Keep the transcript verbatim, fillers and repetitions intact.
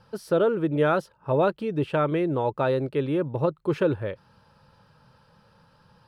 सरल विन्यास हवा की दिशा में नौकायन के लिए बहुत कुशल है।